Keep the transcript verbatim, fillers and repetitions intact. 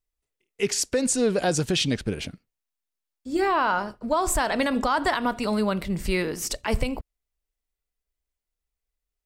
expensive as a fishing expedition. Yeah, well said. I mean, I'm glad that I'm not the only one confused. I think